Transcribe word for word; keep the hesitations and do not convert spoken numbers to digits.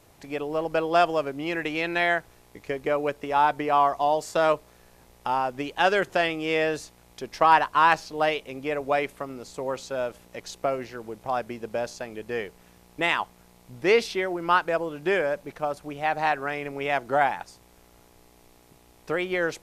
to get a little bit of level of immunity in there. It could go with the I B R also. Uh, the other thing is to try to isolate and get away from the source of exposure would probably be the best thing to do. Now, this year we might be able to do it because we have had rain and we have grass. Three years